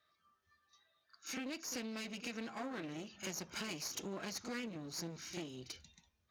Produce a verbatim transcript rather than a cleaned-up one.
Flunixin may be given orally, as a paste, or as granules in feed.